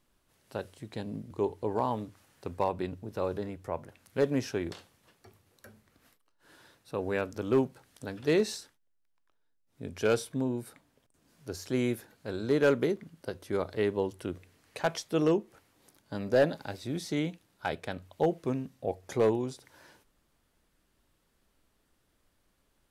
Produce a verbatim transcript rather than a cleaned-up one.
that you can go around the bobbin without any problem. Let me show you. So we have the loop like this. You just move the sleeve a little bit that you are able to catch the loop, and then as you see, I can open or close